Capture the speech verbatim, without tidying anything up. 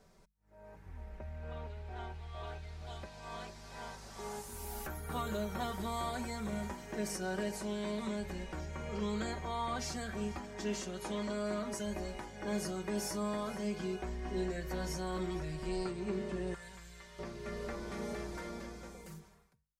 حال هوای من به سرت اومده، رونه عاشقی چشاتو نم زده، نزا به سادگی دلت ازم بگیره.